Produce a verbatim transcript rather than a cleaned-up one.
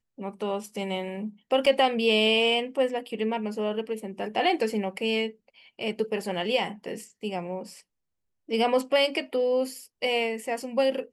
No todos tienen, porque también, pues la Curie Mark no solo representa el talento, sino que eh, tu personalidad. Entonces, digamos, digamos, pueden que tú eh, seas un buen